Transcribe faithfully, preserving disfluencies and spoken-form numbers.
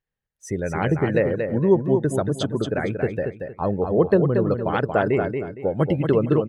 சில நாடுகள்ல புழுவை போட்டு சமைச்சு கொடுக்குற ஐட்டத்தை அவங்க ஹோட்டல் மெனுவுல பார்த்தாலே கொமட்டிக்கிட்டு வந்துரும்.